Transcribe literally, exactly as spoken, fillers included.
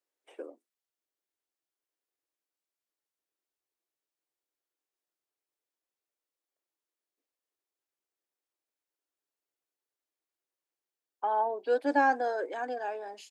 是了。啊，我觉得最大的压力来源是